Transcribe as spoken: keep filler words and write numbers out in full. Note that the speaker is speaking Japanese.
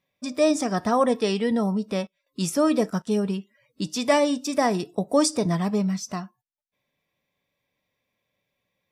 自転車が倒れているのを見て、急いで駆け寄り、一台一台起こして並べました。